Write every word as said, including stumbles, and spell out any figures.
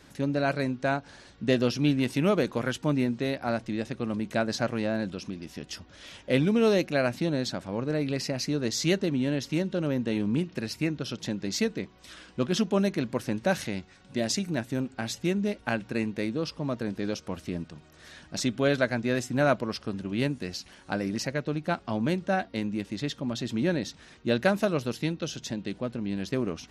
de la renta de dos mil diecinueve, correspondiente a la actividad económica desarrollada en el dos mil dieciocho. El número de declaraciones a favor de la Iglesia ha sido de siete millones ciento noventa y un mil trescientos ochenta y siete, lo que supone que el porcentaje de asignación asciende al treinta y dos coma treinta y dos por ciento. Así pues, la cantidad destinada por los contribuyentes a la Iglesia Católica aumenta en dieciséis coma seis millones y alcanza los doscientos ochenta y cuatro millones de euros.